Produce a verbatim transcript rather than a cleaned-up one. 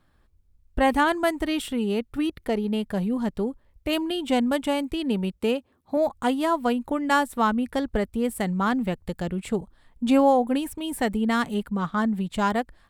પ્રધાનમંત્રીશ્રીએ tweet કરીને કહ્યું હતું, તેમની જન્મજયંતિ નિમિત્તે હું અય્યા વૈઈકુંડા સ્વામીકલ પ્રત્યે સન્માન વ્યક્ત કરું છું, જેઓ ઓગણીસમી સદીના એક મહાન વિચારક